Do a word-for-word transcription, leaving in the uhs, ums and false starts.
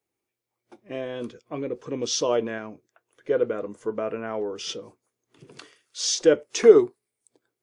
And I'm going to put them aside now. Forget about them for about an hour or so. Step two,